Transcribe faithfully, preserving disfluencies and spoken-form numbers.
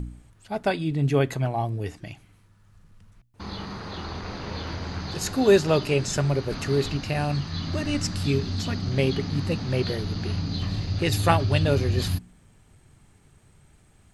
So I thought you'd enjoy coming along with me. The school is located in somewhat of a touristy town, but it's cute. It's like Mayberry. You think Mayberry would be. His front windows are just